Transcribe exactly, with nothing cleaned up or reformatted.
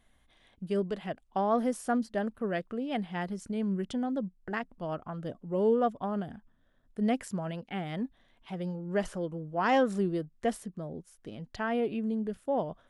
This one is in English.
Gilbert had all his sums done correctly and had his name written on the blackboard on the roll of honor. The next morning Anne, having wrestled wildly with decimals the entire evening before,